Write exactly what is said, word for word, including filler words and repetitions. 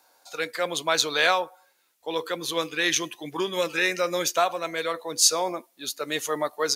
trancamos mais o Léo, colocamos o Andrei junto com o Bruno. O Andrei ainda não estava na melhor condição, né? Isso também foi uma coisa